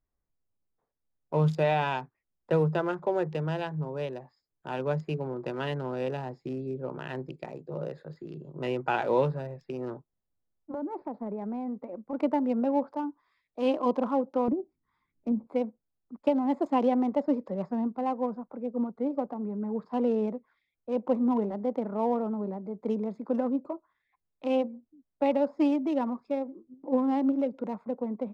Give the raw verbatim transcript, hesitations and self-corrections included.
O sea, ¿te gusta más como el tema de las novelas? Algo así como un tema de novelas así románticas y todo eso, así, medio empalagosas, así, ¿no? No necesariamente, porque también me gustan eh, otros autores, este, que no necesariamente sus historias son empalagosas, porque como te digo, también me gusta leer eh, pues novelas de terror o novelas de thriller psicológico, eh, pero sí, digamos que una de mis lecturas frecuentes